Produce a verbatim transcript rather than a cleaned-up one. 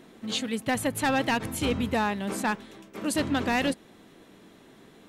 ნიშვილის დასაცავად აქციები დაანონსა. რუსეთმა გაეროს